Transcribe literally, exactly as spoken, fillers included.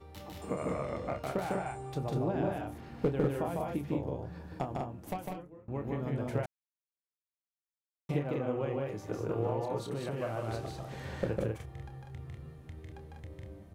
uh, a track to the, to the left, left where there are five, five people, um, um, five working, working on the track. Get out of the way because the walls go straight up. But